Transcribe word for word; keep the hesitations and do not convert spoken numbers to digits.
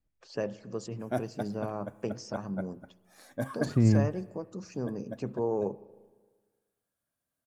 Séries que vocês não precisam pensar muito. Tanto Sim. série quanto filme. Tipo,